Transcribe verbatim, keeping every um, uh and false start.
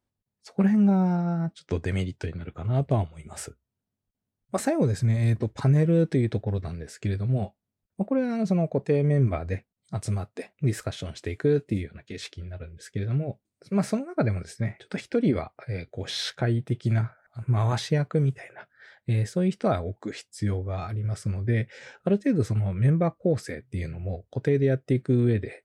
そこら辺がちょっとデメリットになるかなとは思います。まあ、最後ですね、えっと、パネルというところなんですけれども、これはその固定メンバーで集まってディスカッションしていくっていうような形式になるんですけれども、まあその中でもですね、ちょっと一人は、えー、こう司会的な回し役みたいな、えー、そういう人は置く必要がありますので、ある程度そのメンバー構成っていうのも固定でやっていく上で、